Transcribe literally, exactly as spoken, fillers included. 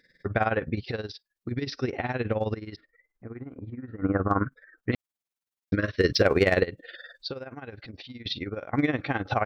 about it because we basically added all these and we didn't use any of them. We didn't use the methods that we added. So that might have confused you, but I'm going to kind of talk